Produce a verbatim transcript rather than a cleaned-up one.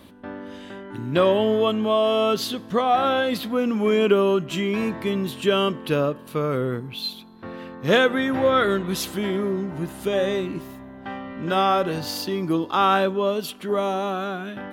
And no one was surprised when Widow Jenkins jumped up first. Every word was filled with faith, not a single eye was dry.